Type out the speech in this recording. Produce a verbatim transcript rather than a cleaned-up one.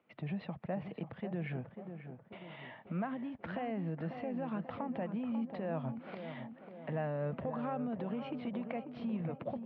C'est jeu sur place et près de jeu. Mardi treize, de seize heures trente à dix-huit heures, le programme de réussite éducative